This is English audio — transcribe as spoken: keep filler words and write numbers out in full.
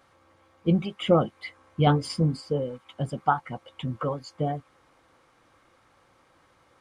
In Detroit, Janssen served as a backup to Gosder.